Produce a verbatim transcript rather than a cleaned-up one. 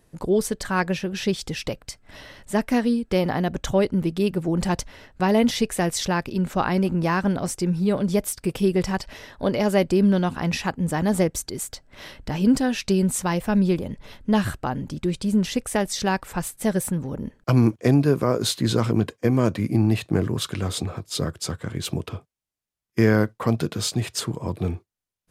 große tragische Geschichte steckt. Zachary, der in einer betreuten W G gewohnt hat, weil ein Schicksalsschlag ihn vor einigen Jahren aus dem Hier und Jetzt gekegelt hat und er seitdem nur noch ein Schatten seiner selbst ist. Dahinter stehen zwei Familien, Nachbarn, die durch diesen Schicksalsschlag fast zerrissen wurden. Am Ende war es die Sache mit Emma, die ihn nicht mehr losgelassen hat, sagt Zacharys Mutter. Er konnte das nicht zuordnen.